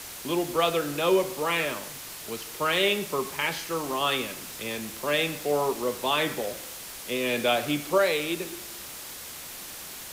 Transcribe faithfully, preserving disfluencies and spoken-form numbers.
Little brother Noah Brown was praying for Pastor Ryan and praying for revival. And uh, he prayed